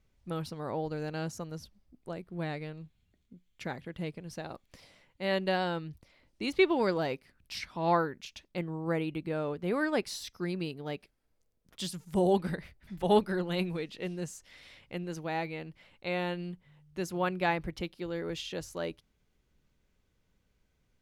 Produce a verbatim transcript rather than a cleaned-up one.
Most of them are older than us on this like wagon tractor taking us out. And um, these people were like charged and ready to go. They were like screaming, like just vulgar, vulgar language in this, in this wagon. And this one guy in particular was just like,